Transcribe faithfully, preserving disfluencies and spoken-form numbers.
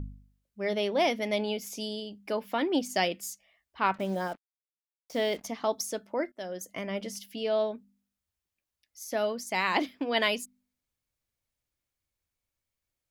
where they live. And then you see GoFundMe sites popping up to, to help support those. And I just feel so sad when I